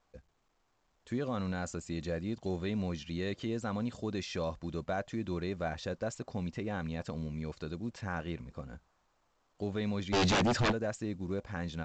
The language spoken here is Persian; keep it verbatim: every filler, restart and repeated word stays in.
توی قانون اساسی جدید قوه مجریه که یه زمانی خود شاه بود و بعد توی دوره وحشت دست کمیته امنیت عمومی افتاده بود تغییر میکنه. قوه مجریه جدید حالا دست یه گروه پنج